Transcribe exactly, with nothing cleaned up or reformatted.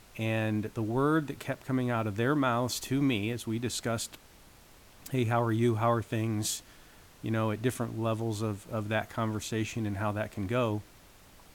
And the word that kept coming out of their mouths to me as we discussed, hey, how are you? How are things? You know, at different levels of, of that conversation and how that can go.